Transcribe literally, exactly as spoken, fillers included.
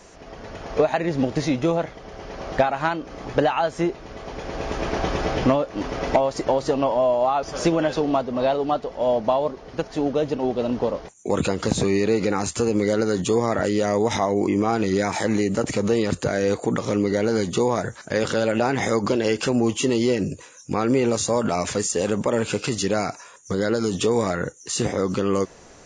oo xariis Muqdisho iyo Jowhar gaar ahaan balaacadaasi no oo si oo si wanaagsan u maado magaalada umaad oo baawar dadkii uga gajan uga gadan goro warkan ka soo yeeray ganacsatada magaalada Jowhar ayaa waxa uu iimaanayaa xilli dadka danyarta ah ee ku dhaqan magaalada Jowhar ay qeyladaan xoogan ay ka muujinayeen maalmihii la soo dhaafay sicir bararka ka jira magaalada Jowhar si xoogan loo